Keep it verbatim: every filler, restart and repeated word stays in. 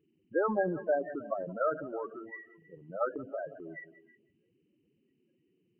They're manufactured by American workers in American factories